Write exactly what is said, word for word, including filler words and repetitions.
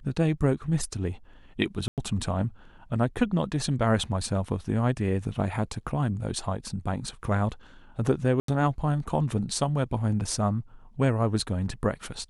The day broke mistily. It was autumn time, and I could not disembarrass myself of the idea that I had to climb those heights and banks of cloud, and that there was an Alpine convent somewhere behind the sun where I was going to breakfast.